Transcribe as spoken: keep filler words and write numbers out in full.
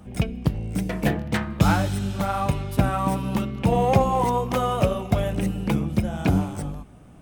Riding round town with all the windows down.